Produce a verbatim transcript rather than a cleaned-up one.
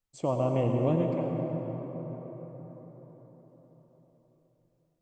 Funcionar melhor, né, cara?